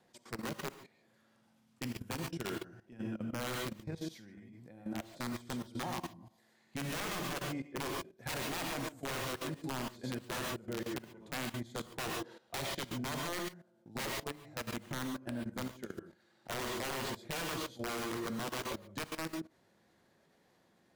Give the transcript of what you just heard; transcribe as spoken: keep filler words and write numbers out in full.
prolific inventor in American history, and that stems from his mom. He knows that he, had it not been for her influence in his life at a very critical time, he said, quote, "I should never likely have become an inventor. I was always a careless boy with a mother of different